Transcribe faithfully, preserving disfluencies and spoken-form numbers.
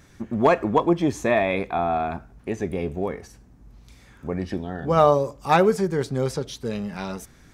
What What would you say uh, is a gay voice? What did you learn? Well, I would say there's no such thing as